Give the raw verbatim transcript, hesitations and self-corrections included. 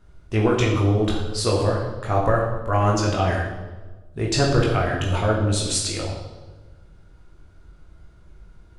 They worked in gold, silver, copper, bronze, and iron. They tempered iron to the hardness of steel.